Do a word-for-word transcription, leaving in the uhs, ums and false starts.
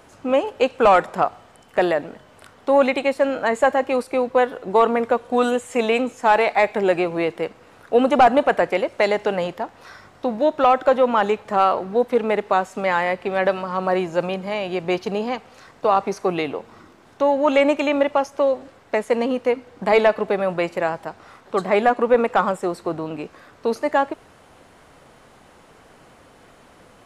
में एक प्लॉट था कल्याण में, तो लिटिगेशन ऐसा था कि उसके ऊपर गवर्नमेंट का कुल सीलिंग सारे एक्ट लगे हुए थे। वो मुझे बाद में पता चले, पहले तो नहीं था। तो वो प्लॉट का जो मालिक था वो फिर मेरे पास में आया कि मैडम हमारी ज़मीन है, ये बेचनी है, तो आप इसको ले लो। तो वो लेने के लिए मेरे पास तो पैसे नहीं थे, ढाई लाख रुपए में वो बेच रहा था, तो ढाई लाख रुपए मैं कहाँ से उसको दूंगी। तो उसने कहा कि